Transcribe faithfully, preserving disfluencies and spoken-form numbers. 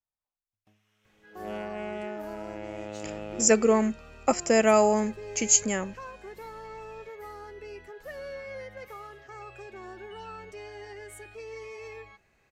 Загром, Автораон, Чечня.